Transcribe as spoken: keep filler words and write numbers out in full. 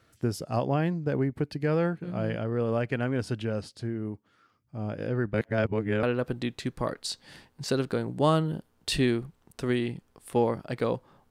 this outline that we put together. Mm-hmm. I, I really like it. And I'm going to suggest to uh, everybody guidebook it. Add it up and do two parts. Instead of going one, two, three, four, I go